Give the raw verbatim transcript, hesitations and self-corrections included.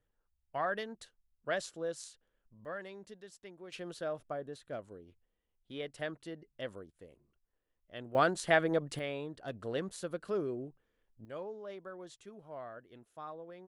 Ardent, restless, burning to distinguish himself by discovery, he attempted everything, and once having obtained a glimpse of a clue, no labor was too hard in following